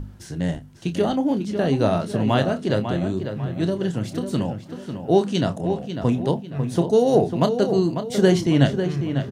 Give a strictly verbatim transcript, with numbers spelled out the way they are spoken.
ですね、結局あの本自体がその前田明という ユーダブリューエス の一つの大きなこのポイント、そこを全く取材していない。